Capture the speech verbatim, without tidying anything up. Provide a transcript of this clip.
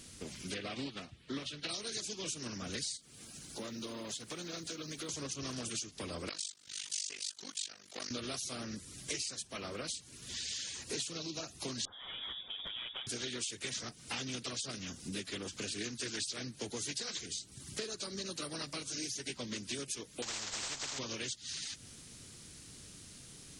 de la duda. Los entrenadores de fútbol son normales. Cuando se ponen delante de los micrófonos son amos de sus palabras. Se escuchan cuando enlazan esas palabras. Es una duda constante. De ellos se queja año tras año de que los presidentes les traen pocos fichajes. Pero también otra buena parte dice que con veintiocho o veintisiete jugadores